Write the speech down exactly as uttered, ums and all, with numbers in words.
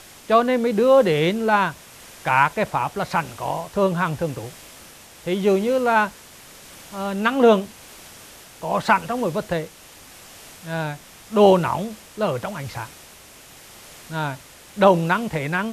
Cho nên mới đưa đến là cả cái pháp là sẵn có, thường hằng thường trụ. Thì dụ như là uh, năng lượng có sẵn trong mỗi vật thể, à, đồ nóng là ở trong ánh sáng, à, đồng năng thể năng